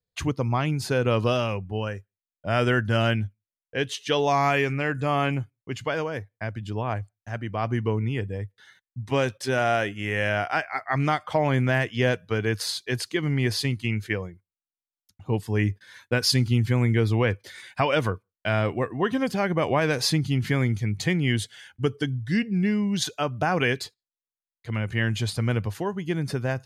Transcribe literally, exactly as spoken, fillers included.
with the mindset of, oh boy, uh, they're done. It's July and they're done, which, by the way, happy July, happy Bobby Bonilla Day. But uh, yeah, I, I, I'm not calling that yet, but it's it's giving me a sinking feeling. Hopefully that sinking feeling goes away. However, uh, we're, we're going to talk about why that sinking feeling continues, but the good news about it coming up here in just a minute. Before we get into that,